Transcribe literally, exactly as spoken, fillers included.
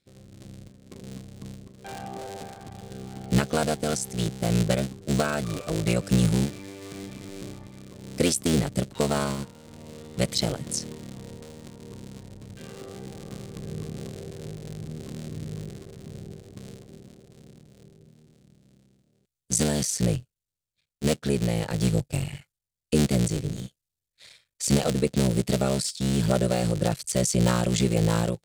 Nakladatelství Tembr uvádí audioknihu Kristýna Trpková, Vetřelec. Zlé sny, neklidné a divoké, intenzivní. S neodbytnou vytrvalostí hladového dravce si náruživě nárok